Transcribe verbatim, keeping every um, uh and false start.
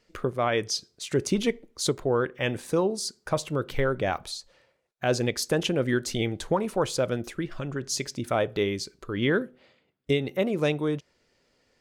provides strategic support and fills customer care gaps as an extension of your team twenty-four seven, three hundred sixty-five days per year in any language.